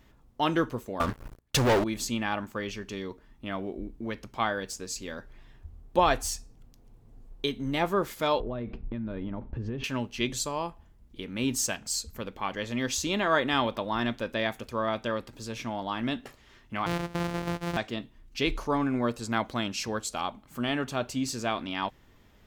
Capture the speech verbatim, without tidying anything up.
underperform to what we've seen Adam Frazier do, you know, w- with the Pirates this year. But it never felt like in the, you know, positional jigsaw, it made sense for the Padres. And you're seeing it right now with the lineup that they have to throw out there with the positional alignment. You know, second, Jake Cronenworth is now playing shortstop. Fernando Tatis is out in the out.